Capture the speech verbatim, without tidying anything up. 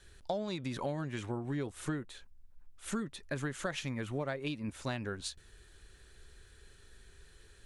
Only these oranges were real fruit. Fruit as refreshing as what I ate in Flanders.